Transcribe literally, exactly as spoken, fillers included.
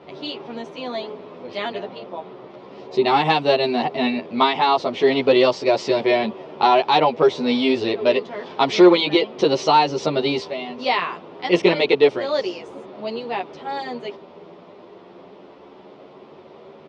heat from the ceiling down to the people. See, now I have that in the in my house. I'm sure anybody else has got a ceiling fan. I, I don't personally use it, but it, I'm sure when you get to the size of some of these fans, yeah, and it's going to make a difference. When you have tons of